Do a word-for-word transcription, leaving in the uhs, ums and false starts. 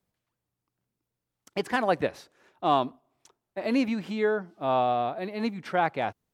It's kind of like this. Um, any of you here, uh, any, any of you track athletes,